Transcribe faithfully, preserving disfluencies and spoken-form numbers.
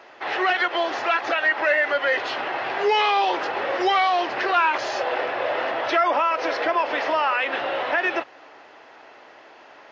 Incredible Zlatan Ibrahimovic. World, world class. Joe Hart has come off his line, headed the